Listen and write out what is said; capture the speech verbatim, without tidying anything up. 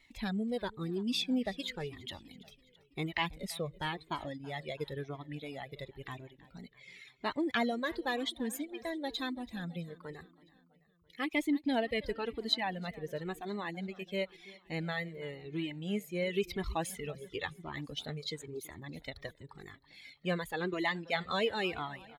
تمومه و آنی میشینی و هیچ کاری انجام نمیدی. یعنی قطع صحبت، فعالیت، یا اگه داره راه میره یا اگه داره بیقراری میکنه و اون علامت رو براش توضیح میدن و چند بار تمرین میکنن. هر کسی میتونه حالا به ابتکار خودش یه علامتی بذاره. مثلا معلم بگه که من روی میز یه ریتم خاصی رو میگیرم، با انگشتام یه چیزی میزنم یا تق تق میکنم، یا مثلا بلند میگم آی آی آی